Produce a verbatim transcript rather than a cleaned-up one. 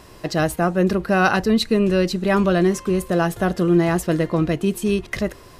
aceasta, pentru că atunci când Ciprian Bălănescu este la startul unei astfel de competiții, cred